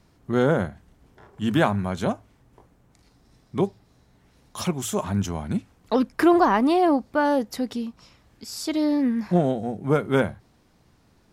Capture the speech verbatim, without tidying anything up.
왜? 입이 안 맞아? 너 칼국수 안 좋아하니? 어, 그런 거 아니에요, 오빠. 저기 실은... 어, 어, 왜, 왜?